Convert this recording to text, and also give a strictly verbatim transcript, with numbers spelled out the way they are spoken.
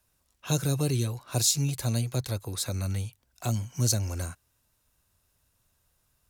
हाग्राबारियाव हारसिङै थानाय बाथ्राखौ सान्नानै आं मोजां मोना।